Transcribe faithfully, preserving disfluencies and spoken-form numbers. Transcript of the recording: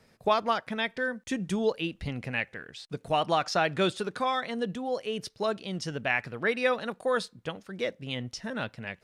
quad lock connector to dual eight pin connectors. The quad lock side goes to the car and the dual eights plug into the back of the radio, and of course, don't forget the antenna connector.